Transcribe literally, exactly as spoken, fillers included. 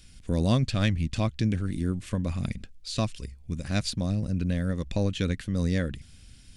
For a long time he talked into her ear from behind, softly, with a half-smile and an air of apologetic familiarity.